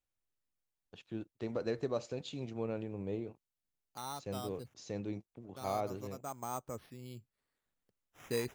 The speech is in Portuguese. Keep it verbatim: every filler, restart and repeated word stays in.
Acho que tem, ba- deve ter bastante índio morando ali no meio, Ah, tá. sendo, Você sendo tá na empurrado, zona né? da mata, assim. Sei.